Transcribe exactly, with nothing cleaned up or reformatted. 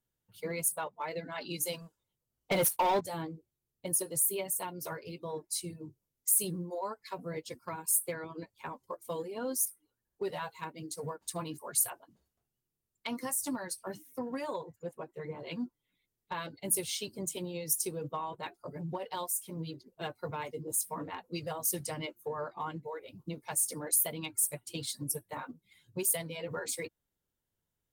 curious about why they're not using, and it's all done. And so the C S Ms are able to see more coverage across their own account portfolios without having to work twenty-four seven. And customers are thrilled with what they're getting. Um, and so she continues to evolve that program. What else can we uh, provide in this format? We've also done it for onboarding new customers, setting expectations with them. We send anniversary